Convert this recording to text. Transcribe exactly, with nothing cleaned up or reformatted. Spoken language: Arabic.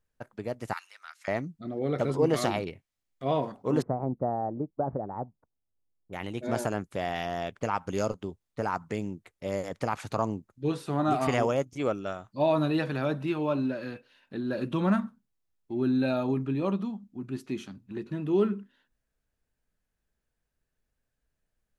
بجد تعلمها، فاهم؟ انا بقول لك طب لازم قول لي اتعلم. صحيح، اه قول لي قول. صحيح، انت ليك بقى في الالعاب؟ يعني ليك آه مثلا في، بتلعب بلياردو، بتلعب بينج، آه، بتلعب شطرنج؟ بص هو انا ليك في اه الهوايات دي ولا؟ آه، انا ليا في الهوايات دي، هو ال- ال- الدومنه وال- والبلياردو والبلاي ستيشن، الاثنين دول